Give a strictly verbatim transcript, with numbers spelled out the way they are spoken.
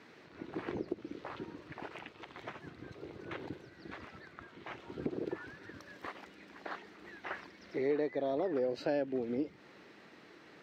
ఏడు ఎకరాల వ్యవసాయ భూమి.